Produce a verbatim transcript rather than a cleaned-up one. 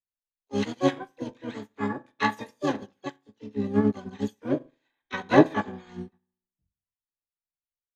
Les références les plus récentes associent avec certitude le nom d'Henri Sau à d'autres moines.